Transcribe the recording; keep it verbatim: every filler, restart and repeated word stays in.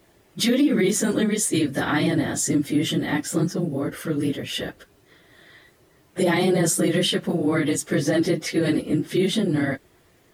Judy recently received the I N S Infusion Excellence Award for Leadership. The I N S Leadership Award is presented to an infusion nurse